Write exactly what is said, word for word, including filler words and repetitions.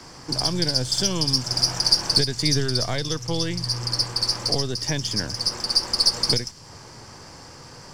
I'm going to assume that it's either the idler pulley or the tensioner. But it